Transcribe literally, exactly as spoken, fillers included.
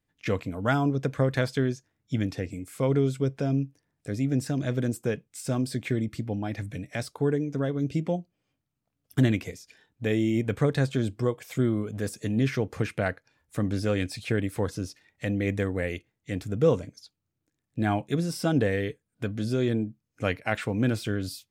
joking around with the protesters, even taking photos with them. There's even some evidence that some security people might have been escorting the right-wing people. In any case, they, the protesters broke through this initial pushback from Brazilian security forces and made their way into the buildings. Now, it was a Sunday. The Brazilian, like, actual ministers